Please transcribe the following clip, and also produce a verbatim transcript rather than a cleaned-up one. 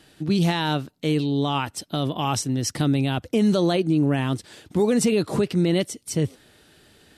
We have a lot of awesomeness coming up in the lightning rounds, but we're going to take a quick minute to